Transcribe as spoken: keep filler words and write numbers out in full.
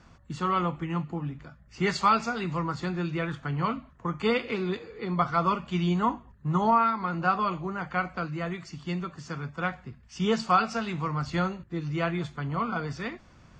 y solo a la opinión pública. Si es falsa la información del Diario Español, ¿por qué el embajador Quirino no ha mandado alguna carta al diario exigiendo que se retracte? Si es falsa la información del Diario Español, A B C,